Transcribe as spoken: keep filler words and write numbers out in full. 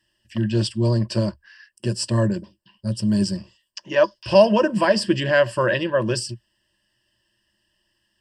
if you're just willing to get started. That's amazing. Yep. Paul, what advice would you have for any of our listeners